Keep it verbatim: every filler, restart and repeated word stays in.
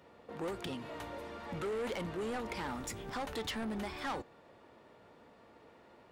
Working, bird and whale counts help determine the health